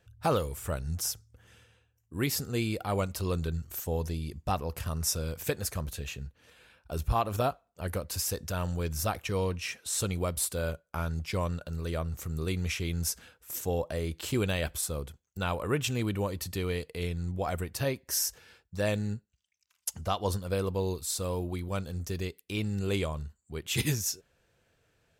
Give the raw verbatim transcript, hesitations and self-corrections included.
Hello, friends. Recently, I went to London for the Battle Cancer fitness competition. As part of that, I got to sit down with Zach George, Sonny Webster, and John and Leon from the Lean Machines for a Q and A episode. Now, originally, we'd wanted to do it in Whatever It Takes. Then that wasn't available, so we went and did it in Leon, which is